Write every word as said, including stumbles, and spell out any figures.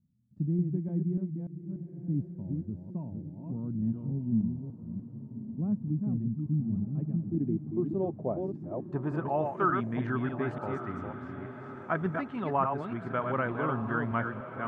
Today's big idea, baseball is a solve for our national wounds. Last weekend in Cleveland, I completed a personal quest to visit all thirty Major League Baseball stadiums. I've been thinking a lot this week about what I learned during my